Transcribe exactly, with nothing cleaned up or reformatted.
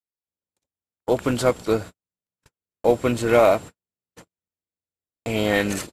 opens up the opens it up, and